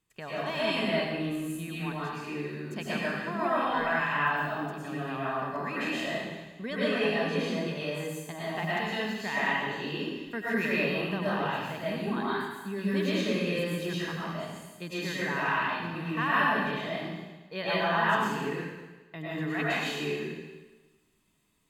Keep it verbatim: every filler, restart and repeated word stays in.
scale of thing, that means you want to take over the world or have a multi-million dollar corporation. Really, a vision is an effective strategy for creating the life that you want. Your vision is your compass. It's your guide. When you have a vision, it allows you and directs you